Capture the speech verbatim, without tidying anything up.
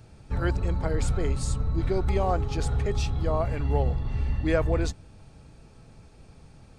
Earth Empire space, we go beyond just pitch, yaw, and roll. We have what is